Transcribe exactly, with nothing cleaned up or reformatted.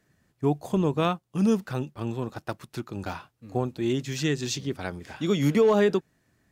요 코너가 어느 강, 방송으로 갖다 붙을 건가 음. 그건 또 예의주시해 주시기 바랍니다. 이거 유료화해도